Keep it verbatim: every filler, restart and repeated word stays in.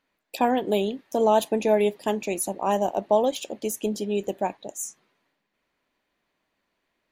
Currently, the large majority of countries have either abolished or discontinued the practice.